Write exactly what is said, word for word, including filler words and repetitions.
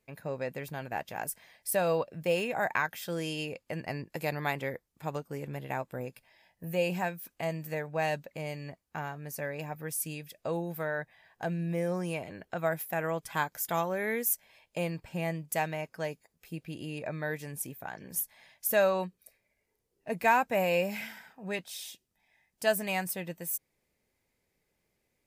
and COVID. There's none of that jazz. So they are actually, and, and again, reminder, publicly admitted outbreak. They have, and their web in uh, Missouri have received over a million of our federal tax dollars in pandemic, like P P E emergency funds. So Agape, which doesn't answer to this